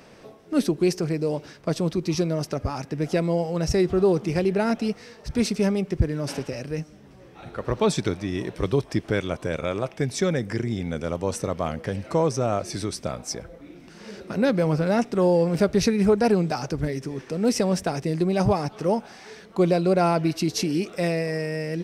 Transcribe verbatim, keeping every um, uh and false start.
Noi su questo credo facciamo tutti i giorni la nostra parte, perché abbiamo una serie di prodotti calibrati specificamente per le nostre terre. Ecco, a proposito di prodotti per la terra, l'attenzione green della vostra banca in cosa si sostanzia? Ma noi abbiamo, tra l'altro, mi fa piacere ricordare un dato prima di tutto. Noi siamo stati nel duemilaquattro con l'allora B C C eh,